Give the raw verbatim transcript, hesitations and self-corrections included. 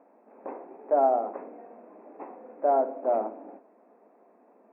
ta ta ta